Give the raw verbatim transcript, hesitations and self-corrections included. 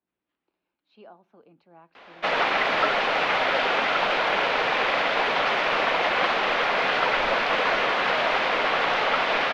She also interacts with